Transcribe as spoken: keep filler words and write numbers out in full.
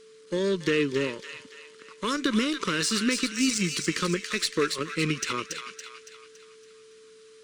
all day long. On-demand classes make it easy to become an expert on any topic.